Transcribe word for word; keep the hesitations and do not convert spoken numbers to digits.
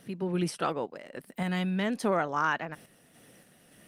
people really struggle with. And I mentor a lot, and